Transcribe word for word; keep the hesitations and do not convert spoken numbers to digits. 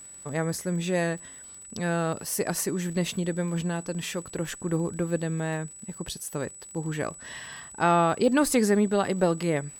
Já myslím, že uh, si asi už v dnešní době možná ten šok trošku do, dovedeme jako představit, bohužel. Uh, jednou z těch zemí byla i Belgie.